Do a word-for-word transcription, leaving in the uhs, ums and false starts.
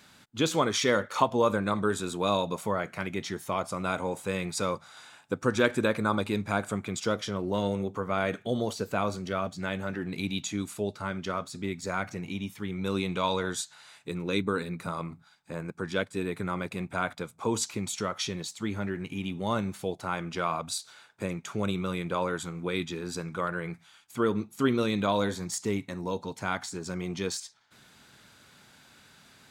Just want to share a couple other numbers as well before I kind of get your thoughts on that whole thing. So the projected economic impact from construction alone will provide almost one thousand jobs, nine hundred eighty-two full-time jobs to be exact, and eighty-three million dollars in labor income. And the projected economic impact of post-construction is three hundred eighty-one full-time jobs, paying twenty million dollars in wages and garnering three million dollars in state and local taxes. I mean, just